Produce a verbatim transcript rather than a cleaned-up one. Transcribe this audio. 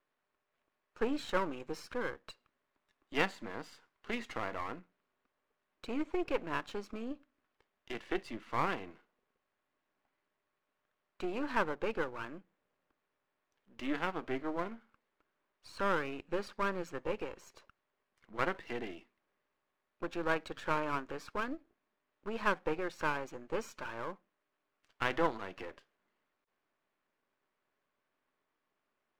Please show me the skirt. Yes, miss. Please try it on. Do you think it matches me? It fits you fine. Do you have a bigger one? Do you have a bigger one? Sorry, this one is the biggest. What a pity. Would you like to try on this one? We have bigger size in this style. I don't like it.